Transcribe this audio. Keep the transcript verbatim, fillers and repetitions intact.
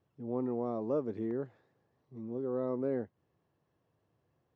You're wondering why I love it here. You can look around there.